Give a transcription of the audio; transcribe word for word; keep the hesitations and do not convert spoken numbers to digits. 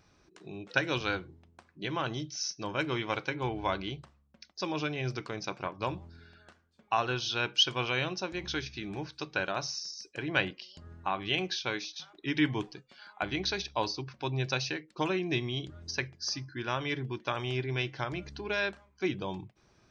tego, że nie ma nic nowego i wartego uwagi, co może nie jest do końca prawdą, ale że przeważająca większość filmów to teraz remake'i, a większość i rebooty, a większość osób podnieca się kolejnymi sequelami, rebootami i remake'ami, które wyjdą